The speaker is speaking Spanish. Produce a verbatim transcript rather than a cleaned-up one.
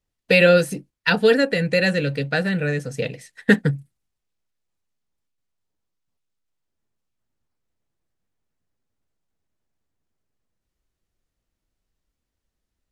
pero sí, a fuerza te enteras de lo que pasa en redes sociales.